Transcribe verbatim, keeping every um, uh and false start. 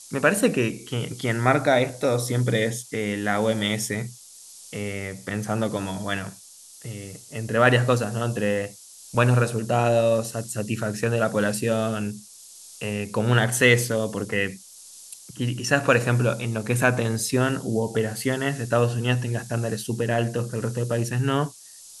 Me parece que, que quien marca esto siempre es eh, la O M S, eh, pensando como, bueno, eh, entre varias cosas, ¿no? Entre buenos resultados, sat- satisfacción de la población, eh, común acceso, porque qui- quizás, por ejemplo, en lo que es atención u operaciones, Estados Unidos tenga estándares súper altos que el resto de países no.